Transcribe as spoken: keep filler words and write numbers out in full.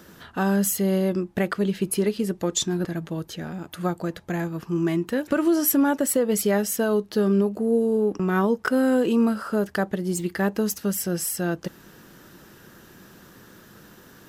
а, се преквалифицирах и започнах да работя това, което правя в момента. Първо за самата себе си. Аз от много малка имах така предизвикателства с